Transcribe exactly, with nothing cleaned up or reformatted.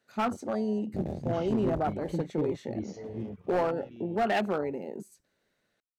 constantly complaining about their situation or whatever it is.